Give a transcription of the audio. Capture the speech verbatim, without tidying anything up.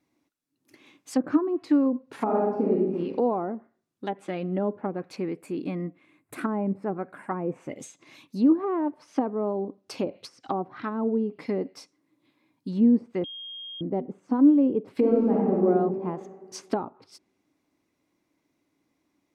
So coming to productivity, or let's say no productivity in times of a crisis, you have several tips of how we could use this, that suddenly it feels like the world has stopped.